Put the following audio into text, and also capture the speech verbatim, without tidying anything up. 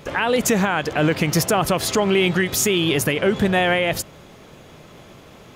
Al Ittihad are looking to start off strongly in Group C as they open their A F C.